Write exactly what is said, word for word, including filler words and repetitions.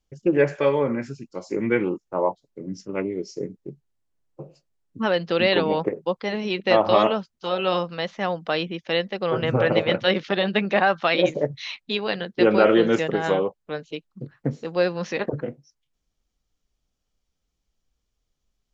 Es que ya he estado en esa situación del trabajo, con un salario decente. Y Aventurero como vos. que, Vos querés irte todos ajá, los, todos los meses a un país diferente con un emprendimiento diferente en cada país. Y bueno, y te puede andar bien funcionar, estresado. Francisco. Te puede funcionar.